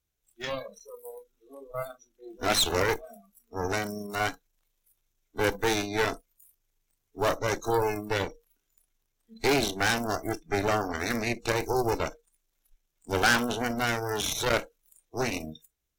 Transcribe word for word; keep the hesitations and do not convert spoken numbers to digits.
Yeah, so the little rounds would be... That's right. Well, then uh, there'd be uh, what they call the ease man, what used to belong to him. He'd take over the, the lambs when they was uh, weaned.